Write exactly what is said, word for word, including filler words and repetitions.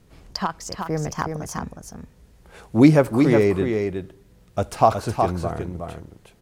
toxic, toxic for your metabolism. For your metabolism. We have created, we have created a toxic, a toxic environment. environment.